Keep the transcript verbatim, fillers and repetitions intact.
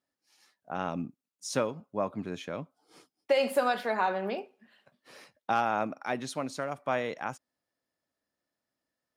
Um, so welcome to the show. Thanks so much for having me. Um, I just want to start off by asking